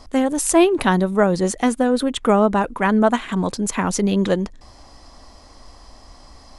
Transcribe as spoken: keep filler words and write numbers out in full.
They are the same kind of roses as those which grow about Grandmother Hamilton's house in England.